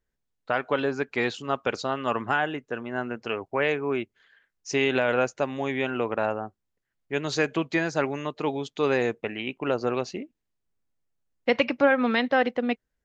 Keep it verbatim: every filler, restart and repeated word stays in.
Tal cual es de que es una persona normal y terminan dentro del juego y sí, la verdad está muy bien lograda. Yo no sé, ¿tú tienes algún otro gusto de películas o algo así? Fíjate que por el momento ahorita me